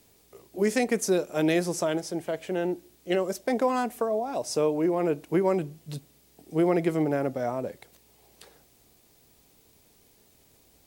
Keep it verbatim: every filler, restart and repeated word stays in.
we think it's a, a nasal sinus infection, and you know it's been going on for a while. So we want to we want to we want to give him an antibiotic.